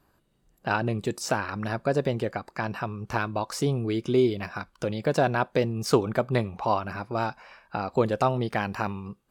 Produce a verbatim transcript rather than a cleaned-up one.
หนึ่งจุดสาม นะครับก็จะเป็นเกี่ยวกับการทำ time boxing weekly นะครับตัวนี้ก็จะนับเป็นศูนย์กับหนึ่งพอนะครับว่าควรจะต้องมีการท